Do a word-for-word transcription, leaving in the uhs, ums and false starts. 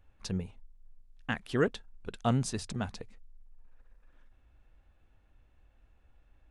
to me. Accurate, but unsystematic.